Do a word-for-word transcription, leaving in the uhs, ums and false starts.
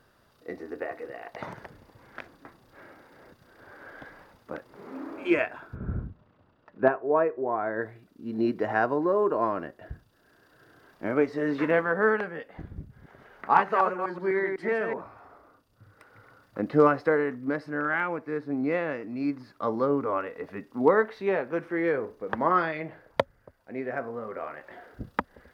into the back of that. But yeah, that white wire, you need to have a load on it. Everybody says you never heard of it. I thought it was weird too, until I started messing around with this, and yeah, it needs a load on it. If it works, yeah, good for you. But mine, I need to have a load on it.